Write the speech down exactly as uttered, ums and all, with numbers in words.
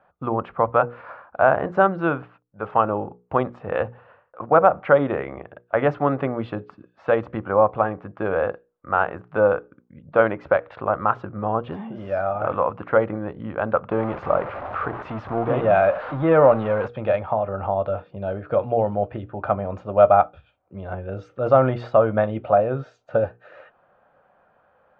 launch proper. Uh, in terms of the final points here, web app trading, I guess one thing we should say to people who are planning to do it, Matt, is that you don't expect like massive margins. Yeah. A lot of the trading that you end up doing, it's like pretty small gains. Yeah, year on year it's been getting harder and harder. You know, we've got more and more people coming onto the web app. You know, there's there's only so many players to